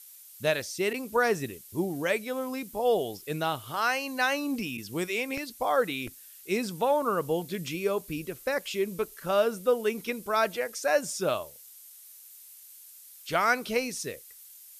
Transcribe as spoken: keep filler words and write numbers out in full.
that a sitting president who regularly polls in the high nineties within his party is vulnerable to G O P defection because the Lincoln Project says so. John Kasich,